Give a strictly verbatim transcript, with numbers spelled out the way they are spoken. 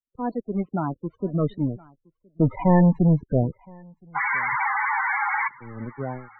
project in his life, he stood motionless, his hands in his breast, on the ground.